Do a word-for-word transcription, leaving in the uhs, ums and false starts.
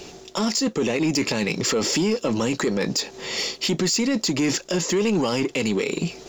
After politely declining for fear of my equipment, he proceeded to give a thrilling ride anyway.